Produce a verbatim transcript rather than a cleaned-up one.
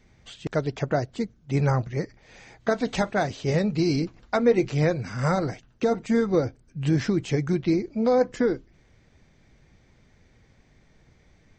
Kata chapter chik dinambre. Kata chapter hen di American hala capture zushu cheguti nga tru.